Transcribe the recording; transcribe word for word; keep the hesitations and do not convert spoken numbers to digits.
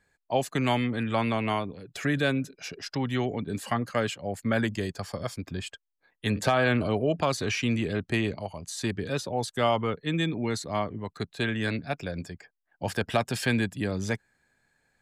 aufgenommen in Londoner Trident Studio und in Frankreich auf Maligator veröffentlicht. In Teilen Europas erschien die L P auch als C B S-Ausgabe, in den U S A über Cotillion Atlantic. Auf der Platte findet ihr sechs